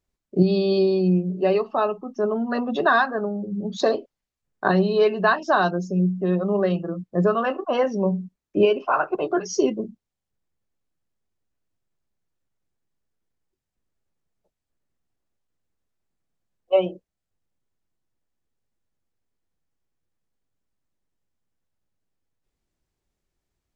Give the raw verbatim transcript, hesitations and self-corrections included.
E, e aí eu falo, putz, eu não lembro de nada, não, não sei. Aí ele dá risada, assim, porque eu não lembro. Mas eu não lembro mesmo. E ele fala que é bem parecido. E aí?